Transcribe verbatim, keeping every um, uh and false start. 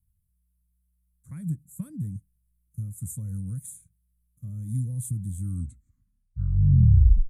private funding uh, for fireworks, uh, you also deserved